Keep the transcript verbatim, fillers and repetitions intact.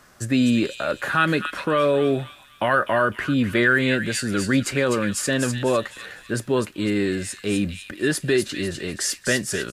the uh, Comic Pro R R P variant. This is a retailer incentive book. This book is a, this bitch is expensive.